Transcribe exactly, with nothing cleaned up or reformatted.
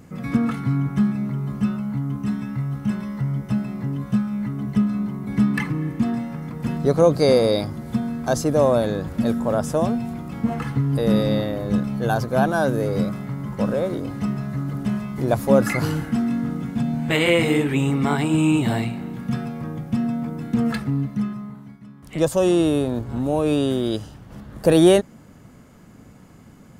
Yo creo que ha sido el, el corazón, eh, las ganas de correr y, y la fuerza. Yo soy muy creyente.